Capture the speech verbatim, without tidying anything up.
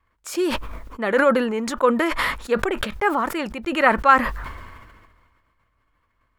சீ, நடுரோடில் நின்று கொண்டு எப்படி கெட்ட வார்த்தையில் திட்டுகிறார் பார்.